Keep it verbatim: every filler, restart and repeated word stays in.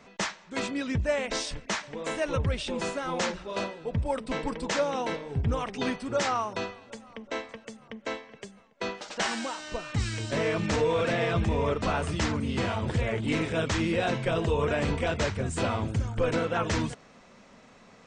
dois mil e dez, Celebration Sound, o Porto, Portugal, Norte Litoral. Tá no mapa. É amor, é amor, paz e união. Reggae irradia calor em cada canção para dar luz.